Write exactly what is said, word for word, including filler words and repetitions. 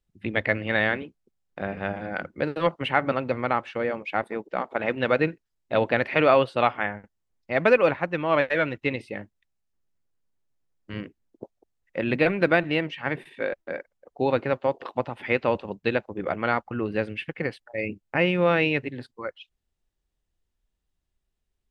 في مكان هنا يعني. آه بنروح مش عارف بنأجر ملعب شويه ومش عارف ايه وبتاع، فلعبنا بدل. آه، وكانت حلوه قوي الصراحه يعني. هي بدل الى حد ما قريبه من التنس يعني. مم. اللي جامده بقى اللي هي مش عارف، آه، كوره كده بتقعد تخبطها في حيطه وتفضلك، وبيبقى الملعب كله ازاز، مش فاكر اسمها ايه. ايوه هي دي الاسكواش.